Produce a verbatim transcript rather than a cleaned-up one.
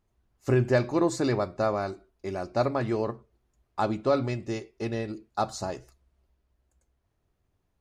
Frente al coro se levantaba el altar mayor, habitualmente en el ábside.